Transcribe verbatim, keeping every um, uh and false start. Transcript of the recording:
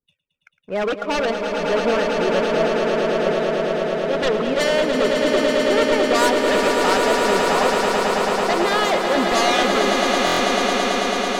Yeah, we call this vigilant leadership. If a leader who typically watches as a project results, but not involved in